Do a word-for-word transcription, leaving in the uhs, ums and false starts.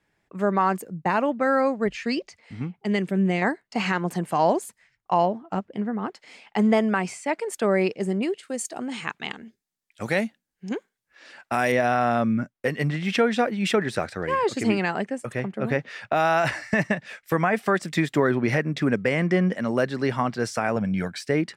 Vermont's Brattleboro Retreat, mm-hmm. and then from there to Hamilton Falls, all up in Vermont. And then my second story is a new twist on the Hat Man. Okay. Mm-hmm. I um and, and did you show your socks? You showed your socks already. Yeah, I was okay, just hanging we, out like this. Okay, okay. Uh, for my first of two stories, we'll be heading to an abandoned and allegedly haunted asylum in New York State.